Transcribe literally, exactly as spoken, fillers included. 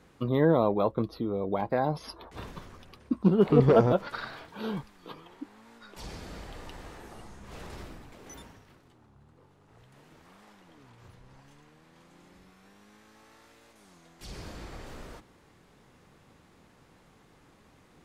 Here, uh, welcome to uh, Whack-Ass.